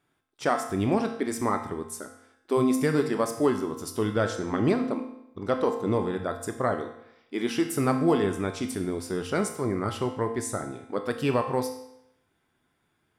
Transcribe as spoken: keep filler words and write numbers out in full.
часто не может пересматриваться, то не следует ли воспользоваться столь удачным моментом, подготовкой новой редакции правил, и решиться на более значительное усовершенствование нашего правописания? Вот такие вопросы.